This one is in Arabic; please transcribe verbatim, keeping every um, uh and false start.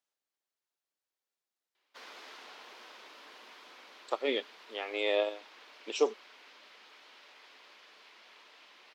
صحيح، يعني آه، نشوف